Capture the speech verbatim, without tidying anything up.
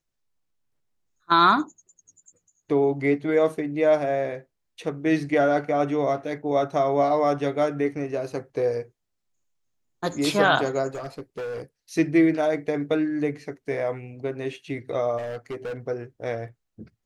हाँ। तो gateway of India है, छब्बीस ग्यारह का जो अटैक हुआ था वहाँ वहाँ जगह देखने जा सकते हैं। ये अच्छा। सब जगह जा सकते हैं। सिद्धि विनायक टेम्पल देख सकते हैं हम, गणेश जी का के टेम्पल है।